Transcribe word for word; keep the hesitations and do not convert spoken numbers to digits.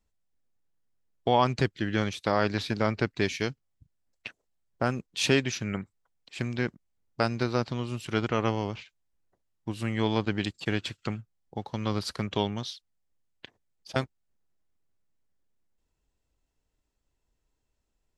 O Antepli biliyorsun işte ailesiyle Antep'te yaşıyor. Ben şey düşündüm. Şimdi bende zaten uzun süredir araba var. Uzun yolla da bir iki kere çıktım. O konuda da sıkıntı olmaz. Sen